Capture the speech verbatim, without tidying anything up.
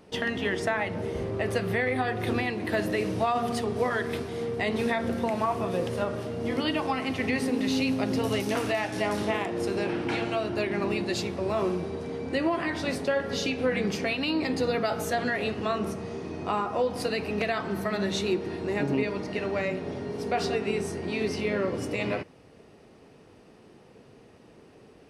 Turn to your side. It's a very hard command because they love to work and you have to pull them off of it. So you really don't want to introduce them to sheep until they know that down pat, so that you know that they're going to leave the sheep alone. They won't actually start the sheep herding training until they're about seven or eight months uh, old, so they can get out in front of the sheep. They have mm-hmm. to be able to get away, especially these ewes here will stand up.